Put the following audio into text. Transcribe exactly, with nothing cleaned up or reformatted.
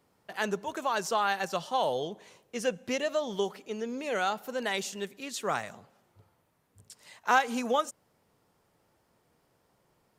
And the book of Isaiah as a whole is a bit of a look in the mirror for the nation of Israel. Uh, he wants